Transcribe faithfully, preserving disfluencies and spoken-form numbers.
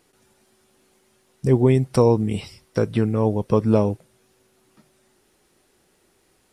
The wind told me that you know about love.